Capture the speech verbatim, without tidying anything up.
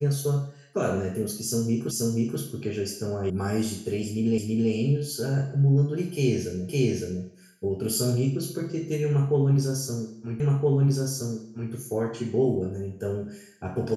tem a sua claro, né, tem os que são ricos são ricos, porque já estão aí mais de três mile milênios acumulando riqueza riqueza, né. Outros são ricos porque teve uma colonização uma colonização muito forte e boa, né, então a